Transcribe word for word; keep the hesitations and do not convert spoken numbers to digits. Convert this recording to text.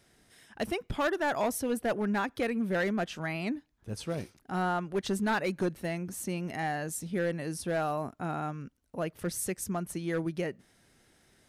I think part of that also is that we're not getting very much rain. That's right. Um, which is not a good thing, seeing as here in Israel, um, like for six months a year, we get